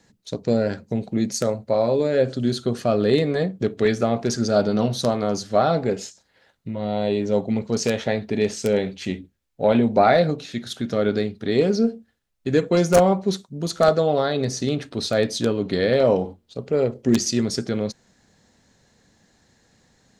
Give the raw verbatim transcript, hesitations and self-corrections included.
Só para concluir de São Paulo, é tudo isso que eu falei, né? Depois dá uma pesquisada não só nas vagas, mas alguma que você achar interessante. Olha o bairro que fica o escritório da empresa e depois dá uma bus- buscada online, assim, tipo sites de aluguel, só para por cima você ter noção.